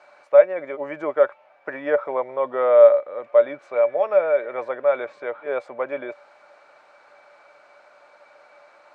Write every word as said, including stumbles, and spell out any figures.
здание, где увидел, как приехало много полиции, ОМОНа, разогнали всех и освободили